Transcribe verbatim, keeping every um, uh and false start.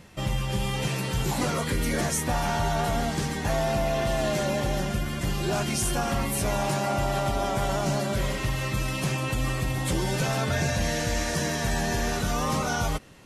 Quello che ti resta è la distanza. Tu da me